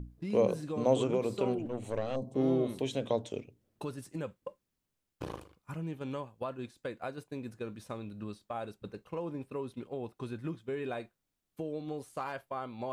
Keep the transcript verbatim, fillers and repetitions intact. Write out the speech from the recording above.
Things is Pá, gonna nós go look agora estamos so. no verão, tu Mm, foste naquela altura. Cause it's in a. I don't even know what to expect. I just think it's gonna be something to do with spiders, but the clothing throws me off because it looks very like formal sci-fi modern.